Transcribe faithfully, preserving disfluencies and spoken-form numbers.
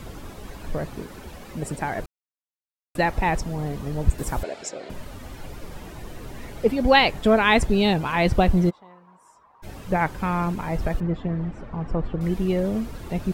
corrected in this entire episode. That past one, and what was the top of the episode? If you're black, join I S B M, I S Black Musicians dot com, I S Black Musicians on social media. Thank you